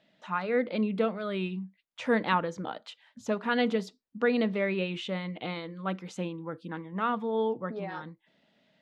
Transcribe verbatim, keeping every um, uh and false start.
tired and you don't really churn out as much. So kind of just bringing a variation and, like you're saying, working on your novel, working yeah. on